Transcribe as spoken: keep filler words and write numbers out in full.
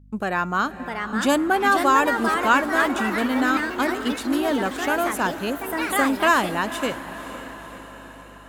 પરંપરામાં જન્મના વાળ ભૂતકાળના જીવનના અનિચ્છનીય લક્ષણો સાથે સંકળાયેલા છે.